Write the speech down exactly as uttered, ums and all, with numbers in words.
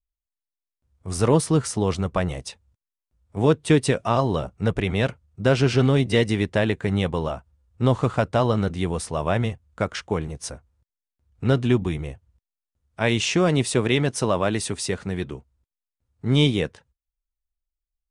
Взрослых сложно понять. Вот тетя Алла, например, даже женой дяди Виталика не была, но хохотала над его словами, как школьница. Над любыми. А еще они все время целовались у всех на виду. Нет.